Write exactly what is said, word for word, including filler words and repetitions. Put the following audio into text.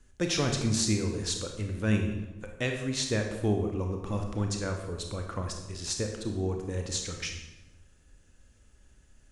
They try to conceal this, but in vain, for every step forward along the path pointed out for us by Christ is a step toward their destruction.